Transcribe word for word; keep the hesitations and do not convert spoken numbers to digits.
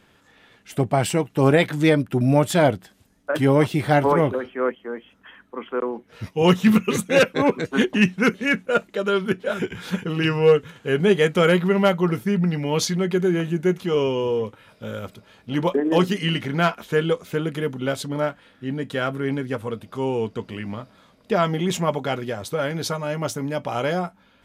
στο Πασόκ το Ρέκβιεμ του Μότσαρτ και όχι hard rock? Όχι, όχι, όχι, όχι. Προς Θεού. Όχι προς Θεού. Κατευθείαν. Λοιπόν, ε, ναι, γιατί το Ρέκβιεμ με ακολουθεί μνημόσυνο και τέτοιο. τέτοιο ε, αυτό. Λοιπόν, είναι... όχι, ειλικρινά, θέλω, θέλω κύριε Πουλά, σήμερα είναι και αύριο είναι διαφορετικό το κλίμα και να μιλήσουμε από καρδιάς. Τώρα είναι σαν να είμαστε μια παρέα